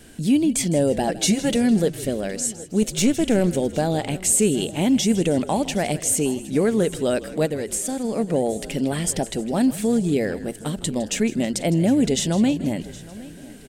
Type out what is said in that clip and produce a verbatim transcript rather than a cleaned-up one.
You need to know about Juvederm lip fillers. With Juvederm Volbella X C and Juvederm Ultra X C, your lip look, whether it's subtle or bold, can last up to one full year with optimal treatment and no additional maintenance.